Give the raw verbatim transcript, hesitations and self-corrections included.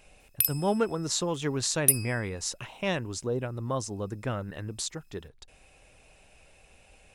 At the moment when the soldier was sighting Marius, a hand was laid on the muzzle of the gun and obstructed it.